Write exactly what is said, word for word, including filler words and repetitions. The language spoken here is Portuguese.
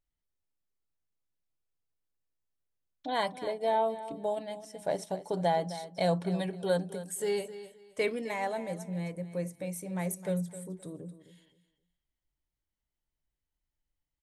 Ah, que legal, que bom, né, que você faz faculdade. É, o primeiro plano tem que ser terminar ela mesmo, né? Depois pense em mais planos pro futuro.